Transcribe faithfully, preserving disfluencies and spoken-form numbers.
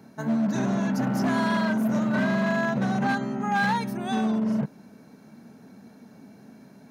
Undo to test the limit and break through.